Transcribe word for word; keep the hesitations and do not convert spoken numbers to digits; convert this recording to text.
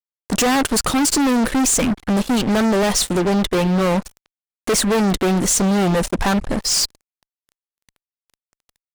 The drought was constantly increasing, and the heat none the less for the wind being north, this wind being the simoon of the pampas.